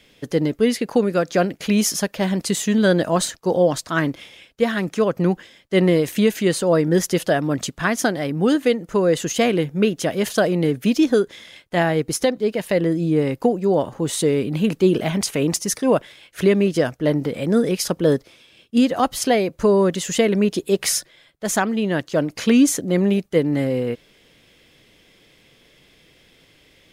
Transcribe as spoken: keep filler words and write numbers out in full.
Den britiske komiker John Cleese, så kan han tilsyneladende også gå over stregen. Det har han gjort nu. Den fireogfirs-årige medstifter af Monty Python er i modvind på sociale medier efter en vittighed, der bestemt ikke er faldet i god jord hos en hel del af hans fans. Det skriver flere medier, blandt andet Ekstrabladet. I et opslag på det sociale medie X, der sammenligner John Cleese nemlig den...